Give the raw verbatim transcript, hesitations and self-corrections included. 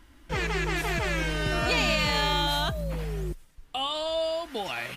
Yeah! Oh, boy.